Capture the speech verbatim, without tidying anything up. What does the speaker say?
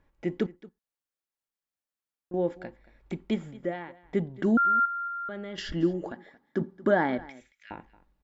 Ты туповка, ты пизда, ты дубаная шлюха, тупая пизда.